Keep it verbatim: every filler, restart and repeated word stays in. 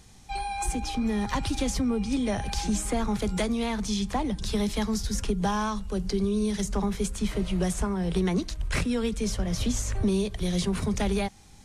C'est une application mobile qui sert en fait d'annuaire digital, qui référence tout ce qui est bar, boîte de nuit, restaurant festif du bassin lémanique. Priorité sur la Suisse, mais les régions frontalières